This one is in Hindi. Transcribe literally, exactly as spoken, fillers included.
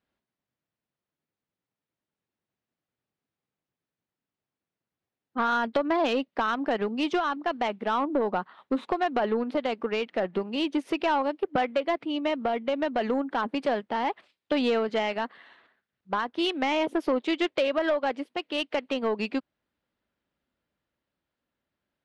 हाँ, तो मैं एक काम करूंगी, जो आपका बैकग्राउंड होगा उसको मैं बलून से डेकोरेट कर दूंगी, जिससे क्या होगा कि बर्थडे का थीम है, बर्थडे में बलून काफी चलता है, तो ये हो जाएगा। बाकी मैं ऐसा सोची जो टेबल होगा जिसपे केक कटिंग होगी, क्योंकि